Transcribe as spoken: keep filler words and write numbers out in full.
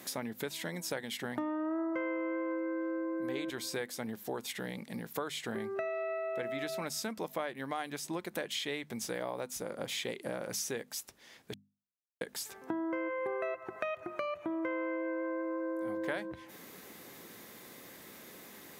on your fifth string and second string, major six on your fourth string and your first string. But if you just want to simplify it in your mind, just look at that shape and say, oh, that's a, a, shape, uh, a sixth. The sixth. Okay?